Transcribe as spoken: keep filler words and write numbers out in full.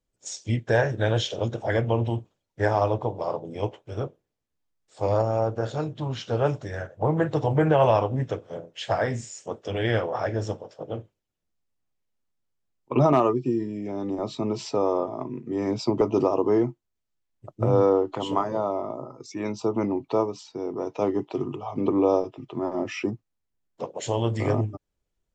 السي في بتاعي ان انا اشتغلت في حاجات برضو ليها علاقه بالعربيات وكده. فدخلت واشتغلت يعني. المهم انت طمني على عربيتك يعني، مش عايز بطاريه او حاجه ظبطها لك. والله أنا عربيتي يعني أصلا لسه يعني لسه مجدد العربية. مم. ان آه كان شاء الله. معايا سي إن سفن وبتاع، بس بعتها جبت الحمد لله تلتمية وعشرين. طب ما شاء الله دي ف... جامد.